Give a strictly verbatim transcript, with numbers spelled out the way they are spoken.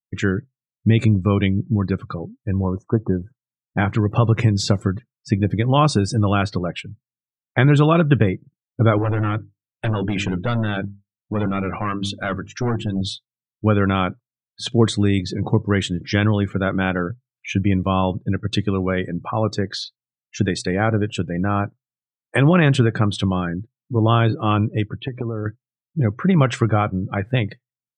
making voting more difficult and more restrictive after Republicans suffered significant losses in the last election. And there's a lot of debate about whether or not M L B should have done that, whether or not it harms average Georgians, whether or not sports leagues and corporations generally, for that matter, should be involved in a particular way in politics. Should they stay out of it? Should they not? And one answer that comes to mind relies on a particular, you know, pretty much forgotten, I think,